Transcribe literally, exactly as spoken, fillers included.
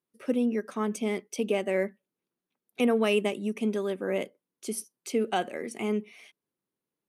putting your content together in a way that you can deliver it just to others. And